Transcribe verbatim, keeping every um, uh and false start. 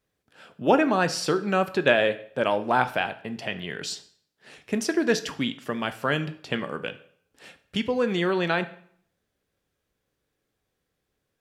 What am I certain of today that I'll laugh at in ten years? Consider this tweet from my friend Tim Urban. People in the early nineties